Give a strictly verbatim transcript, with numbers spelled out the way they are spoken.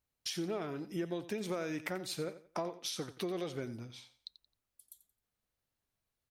Evolucionant i amb el temps va dedicant-se al sector de les vendes.